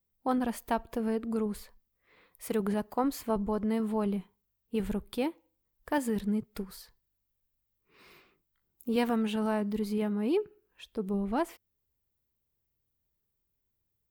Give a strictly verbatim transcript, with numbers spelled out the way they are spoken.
Он растаптывает груз с рюкзаком свободной воли и в руке козырный туз. Я вам желаю, друзья мои, чтобы у вас